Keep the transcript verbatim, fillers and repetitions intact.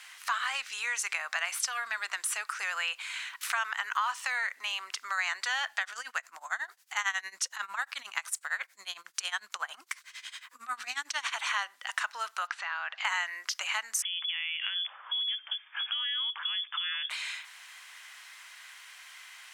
five years ago, but I still remember them so clearly, from an author named Miranda Beverly Whitmore and a marketing expert named Dan Blank. Miranda had had a couple of books out, and they hadn't...